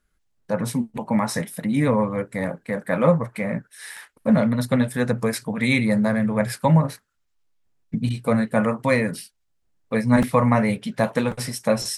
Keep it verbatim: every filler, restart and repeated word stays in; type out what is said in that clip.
Tal vez un poco más el frío que, que el calor, porque, bueno, al menos con el frío te puedes cubrir y andar en lugares cómodos. Y con el calor, pues, pues no hay forma de quitártelo si estás